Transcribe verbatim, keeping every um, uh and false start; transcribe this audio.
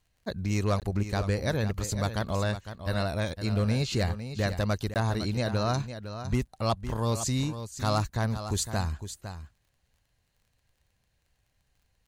di ruang publik K B R yang dipersembahkan oleh N L R Indonesia. Dan tema kita hari ini adalah Beat Leprosy, kalahkan kusta.